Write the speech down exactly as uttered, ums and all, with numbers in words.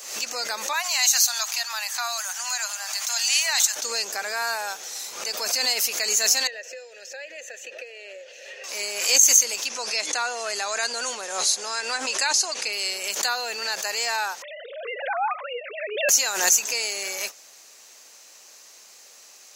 Equipo de campaña, ellos son los que han manejado los números durante todo el día. Yo estuve encargada de cuestiones de fiscalización en la ciudad de Buenos Aires, así que eh, ese es el equipo que ha estado elaborando números. No, no es mi caso, que he estado en una tarea, así que